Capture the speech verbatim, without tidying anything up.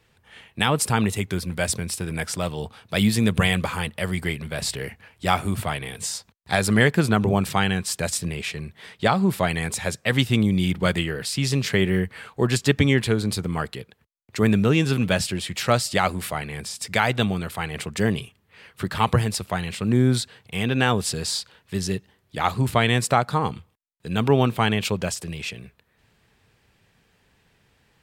Now it's time to take those investments to the next level by using the brand behind every great investor, Yahoo Finance. As America's number one finance destination, Yahoo Finance has everything you need, whether you're a seasoned trader or just dipping your toes into the market. Join the millions of investors who trust Yahoo Finance to guide them on their financial journey. For comprehensive financial news and analysis, visit yahoo finance dot com, the number one financial destination.